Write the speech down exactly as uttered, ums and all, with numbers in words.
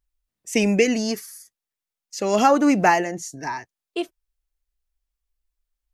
same belief. So how do we balance that? If